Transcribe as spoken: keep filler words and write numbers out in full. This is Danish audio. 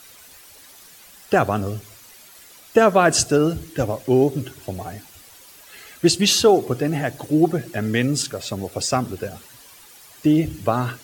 Der var noget. Der var et sted, der var åbent for mig. Hvis vi så på den her gruppe af mennesker, som var forsamlet der, det var